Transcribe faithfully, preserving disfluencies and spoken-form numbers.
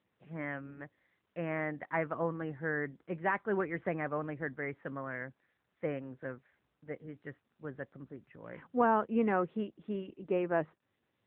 him, and I've only heard exactly what you're saying. I've only heard very similar things of that he just was a complete joy. Well, you know, he, he gave us